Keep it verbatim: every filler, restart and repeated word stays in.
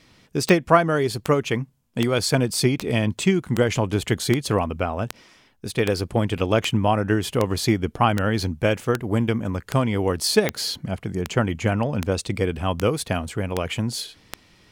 The state primary is approaching. A U S Senate seat and two congressional district seats are on the ballot. The state has appointed election monitors to oversee the primaries in Bedford, Windham, and Laconia Ward six after the Attorney General investigated how those towns ran elections.